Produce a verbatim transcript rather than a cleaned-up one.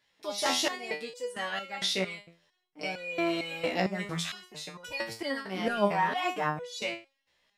רוצה שאני אגיד שזה הרגע ש... רגע, אני כבר שכחת את השם. קפטן אמריקה. לא, רגע, ש...